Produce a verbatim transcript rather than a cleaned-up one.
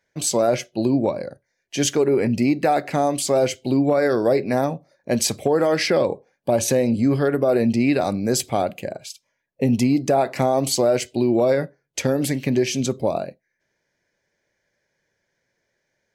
slash Blue Wire. Just go to Indeed.com slash Blue Wire right now and support our show by saying you heard about Indeed on this podcast. Indeed.com slash Blue Wire. Terms and conditions apply.